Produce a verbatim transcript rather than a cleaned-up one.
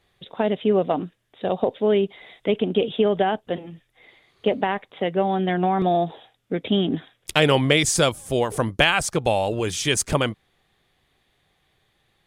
There's quite a few of them. So hopefully they can get healed up and get back to going their normal routine. I know Mesa for from basketball was just coming